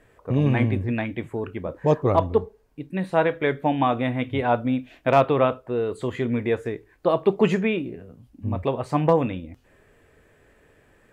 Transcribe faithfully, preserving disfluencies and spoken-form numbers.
कर रहा हूँ, नाइन्टी थ्री नाइन्टी फोर की बात। अब तो इतने सारे प्लेटफॉर्म आ गए हैं कि आदमी रातों रात सोशल मीडिया से, तो अब तो कुछ भी मतलब असंभव नहीं है।